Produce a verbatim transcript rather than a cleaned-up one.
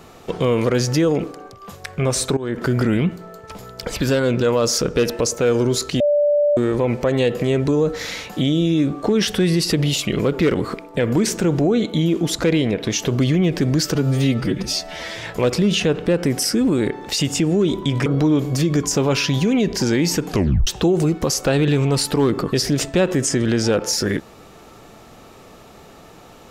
в раздел настроек игры. Специально для вас опять поставил русский, вам понятнее было. И кое-что здесь объясню. Во-первых, быстрый бой и ускорение, то есть чтобы юниты быстро двигались. В отличие от пятой цивы, в сетевой игре будут двигаться ваши юниты, зависит от того, что вы поставили в настройках. Если в пятой цивилизации